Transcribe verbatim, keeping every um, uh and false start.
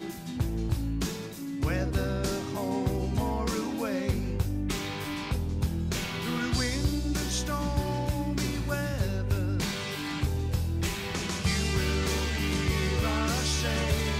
whether home or away, through wind and stormy weather, you will hear us say,